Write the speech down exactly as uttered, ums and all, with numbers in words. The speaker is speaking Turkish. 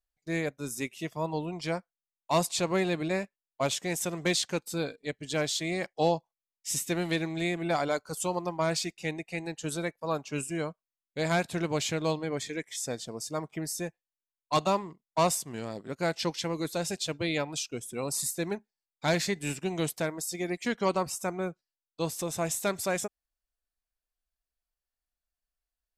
ya da zeki falan olunca az çabayla bile başka insanın beş katı yapacağı şeyi o sistemin verimliliği bile alakası olmadan her şeyi kendi kendine çözerek falan çözüyor. Ve her türlü başarılı olmayı başarıyor kişisel çabasıyla. Ama kimisi adam basmıyor abi. Ne kadar çok çaba gösterse çabayı yanlış gösteriyor. Ama sistemin her şeyi düzgün göstermesi gerekiyor ki o adam sistemde dosya sistem sayesinde